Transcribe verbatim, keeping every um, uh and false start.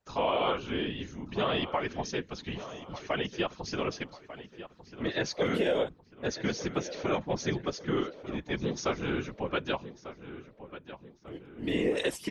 Ah, j'ai- il joue bien et il parlait français parce qu'il il fallait qu'il y ait un français dans le script. Mais est-ce Ok, que ouais. est-ce que c'est parce qu'il fallait un français ou parce que il était bon? Ça, je, je pourrais pas te dire. Ça, je, je pourrais pas te dire. Mais est-ce